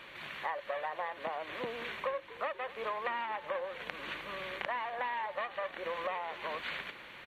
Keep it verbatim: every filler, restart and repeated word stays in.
Alto la mano, gozo pirulagos, la la, gozo pirulagos.